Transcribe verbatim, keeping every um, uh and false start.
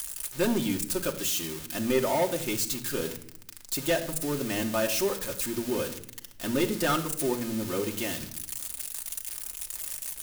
Then the youth took up the shoe, and made all the haste he could to get before the man by a short cut through the wood, and laid it down before him in the road again.